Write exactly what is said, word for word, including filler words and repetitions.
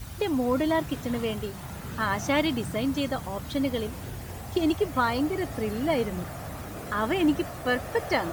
എൻ്റെ modular kitchen വേണ്ടി ആശാരി ഡിസൈൻ ചെയ്ത ഓപ്ഷനുകളിൽ എനിക്ക് ഭയങ്കര ത്രില്ലായിരുന്നു. അവ എനിക്ക് പെർഫെക്റ്റ് ആണ്.